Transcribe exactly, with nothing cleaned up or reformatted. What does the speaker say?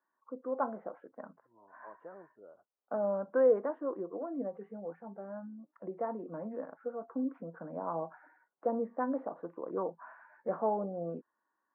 会多半个小时这样子。哦哦，这样子。嗯、呃，对，但是有个问题呢，就是因为我上班离家里蛮远，所以说通勤可能要将近三个小时左右，然后你